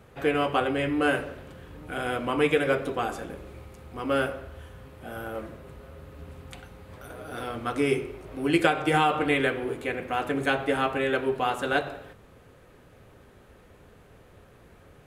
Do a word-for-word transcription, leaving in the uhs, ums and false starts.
වෙනවා පළමුවෙන්ම මම ඉගෙනගත්තු පාසල. මම මගේ මූලික අධ්‍යාපනය ලැබුවේ කියන්නේ ප්‍රාථමික අධ්‍යාපනය ලැබුව පාසලත්